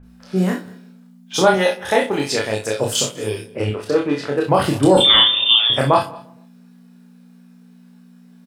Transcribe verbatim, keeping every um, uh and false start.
Ja. Zolang je geen politieagent of zo, uh, één of twee politieagenten hebt, mag je door. En mag